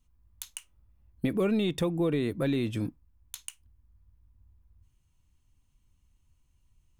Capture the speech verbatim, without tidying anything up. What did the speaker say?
Mi ɓorni toggore ɓalejum.